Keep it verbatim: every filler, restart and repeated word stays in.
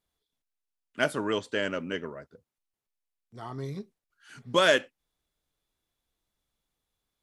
That's a real stand-up nigga right there. Know what I mean? But